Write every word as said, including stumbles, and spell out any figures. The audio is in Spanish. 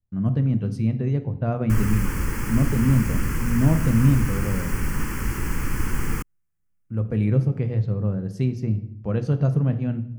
No, no te miento, el siguiente día costaba veinte mil. No te miento, no te miento, brother. Lo peligroso que es eso, brother. Sí, sí. Por eso está sumergido en